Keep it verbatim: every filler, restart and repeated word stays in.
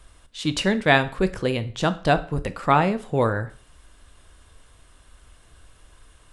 She turned round quickly and jumped up with a cry of horror.